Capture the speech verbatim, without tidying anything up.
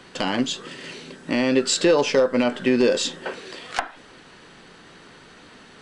times, and it's still sharp enough to do this.